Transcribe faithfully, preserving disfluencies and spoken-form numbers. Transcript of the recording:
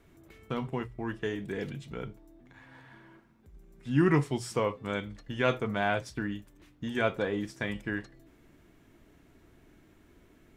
seven point four K damage, man. Beautiful stuff, man. He got the mastery. He got the ace tanker.